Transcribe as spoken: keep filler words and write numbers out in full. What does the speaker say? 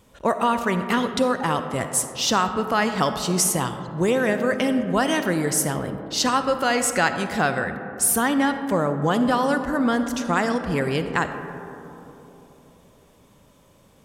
or offering outdoor outfits, Shopify helps you sell. Wherever and whatever you're selling, Shopify's got you covered. Sign up for a one dollar per month trial period at